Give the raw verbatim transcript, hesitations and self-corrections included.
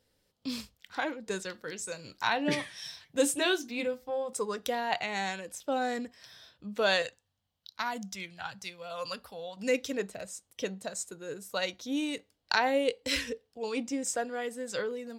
I'm a desert person. I don't... The snow's beautiful to look at, and it's fun, but I do not do well in the cold. Nick can attest can attest to this. Like, he... I... when we do sunrises early in the